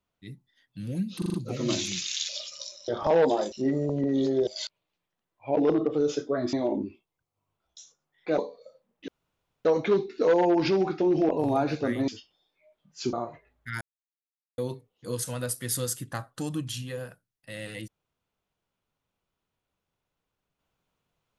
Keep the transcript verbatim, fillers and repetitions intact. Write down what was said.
Muito bom. É Hollow Knight. E rolando pra fazer sequência. Cara, é o, que eu, é o jogo que estão enrolando mais também. Eu, eu sou uma das pessoas que tá todo dia. É,